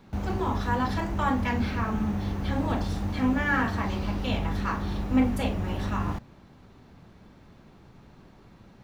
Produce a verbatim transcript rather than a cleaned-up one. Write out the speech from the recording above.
คุณหมอคะแล้วขั้นตอนการทำทั้งหมดทั้งหน้าค่ะในแพ็กเกจอะค่ะมันเจ็บไหมคะ